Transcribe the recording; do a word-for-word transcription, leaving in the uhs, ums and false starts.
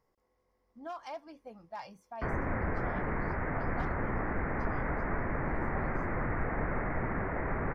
Not everything that is faced can be changed, and nothing can be changed because it is faced.